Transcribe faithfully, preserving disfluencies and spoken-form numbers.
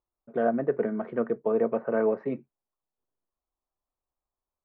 claramente, pero me imagino que podría pasar algo así.